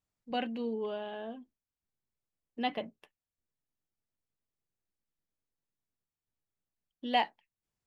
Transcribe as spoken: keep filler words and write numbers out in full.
برضو آه، نكد. لا.